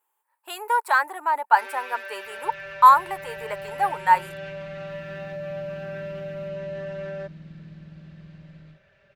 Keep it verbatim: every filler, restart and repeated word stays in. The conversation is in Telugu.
హిందూ చాంద్రమాన పంచాంగం తేదీలు ఆంగ్ల తేదీల కింద ఉన్నాయి.